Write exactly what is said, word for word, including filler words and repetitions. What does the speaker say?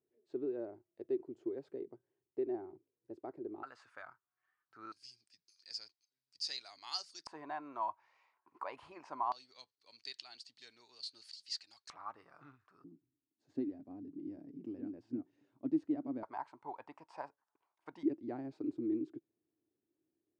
så ved jeg, at den kultur, jeg skaber, den er, lad os bare kalde det meget laissez-faire. Du ved, vi, vi, altså, vi taler meget frit til hinanden, og vi går ikke helt så meget op, om deadlines de bliver nået og sådan noget, fordi vi skal nok klare det. Og, mm. du ved. Så sælger jeg bare lidt mere et eller andet. Ja. Altså, og det skal jeg bare være opmærksom på, at det kan tage, fordi at jeg er sådan som menneske,